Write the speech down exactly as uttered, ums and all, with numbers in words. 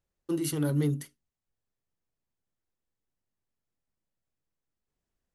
condicionalmente.